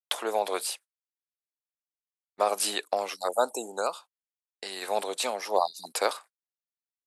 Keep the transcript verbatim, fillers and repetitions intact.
le vendredi. Mardi, on joue à vingt et une heures et vendredi, on joue à vingt heures.